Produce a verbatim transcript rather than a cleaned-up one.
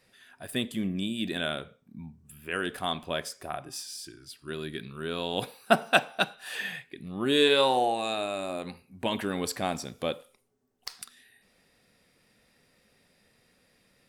I think you need in a very complex, God, this is really getting real, getting real uh, bunker in Wisconsin. But